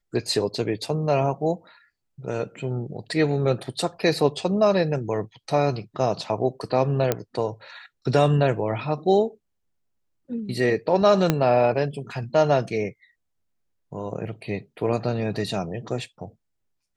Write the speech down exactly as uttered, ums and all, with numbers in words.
그치. 어차피 첫날 하고, 그 좀 어떻게 보면 도착해서 첫날에는 뭘 못하니까 자고 그 다음날부터 그 다음날 뭘 하고 음. 이제 떠나는 날은 좀 간단하게 어, 이렇게 돌아다녀야 되지 않을까 싶어.